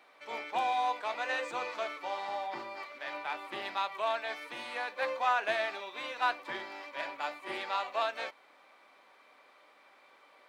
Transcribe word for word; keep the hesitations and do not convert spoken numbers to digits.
Poupons comme les autres font. Mais ma fille, ma bonne fille, de quoi les nourriras-tu? Mais ma fille, ma bonne